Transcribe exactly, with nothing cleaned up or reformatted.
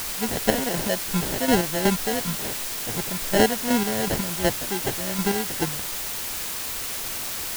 That's considered very important as a competitively led and objective standard.